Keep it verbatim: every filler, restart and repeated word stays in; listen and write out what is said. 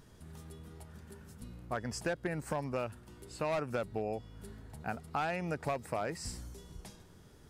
I can step in from the side of that ball and aim the club face